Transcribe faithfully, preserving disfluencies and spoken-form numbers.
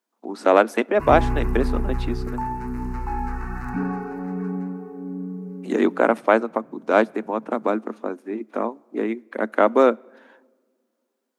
O salário sempre é baixo, né? Impressionante isso, né? E aí o cara faz a faculdade, tem maior trabalho para fazer e tal. E aí acaba